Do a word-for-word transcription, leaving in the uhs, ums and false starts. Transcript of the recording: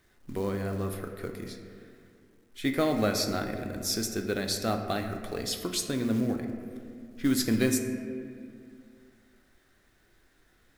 Boy, I love her cookies. She called last night and insisted that I stop by her place first thing in the morning. She was convinced...